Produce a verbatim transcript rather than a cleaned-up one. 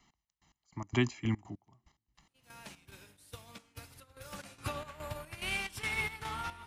смотреть фильм кукла.